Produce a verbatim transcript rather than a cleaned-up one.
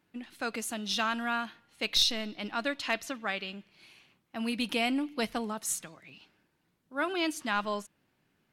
focus on genre, fiction, and other types of writing, and we begin with a love story. Romance novels